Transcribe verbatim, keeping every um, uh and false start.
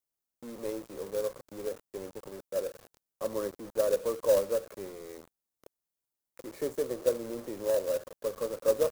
investimenti, ovvero capire effettivamente come stare a monetizzare qualcosa che, che senza inventarmi niente di nuovo, ecco, qualcosa che ho già